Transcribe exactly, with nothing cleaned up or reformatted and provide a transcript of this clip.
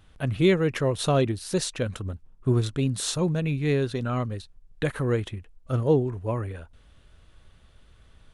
And here at your side is this gentleman, who has been so many years in armies, decorated, an old warrior.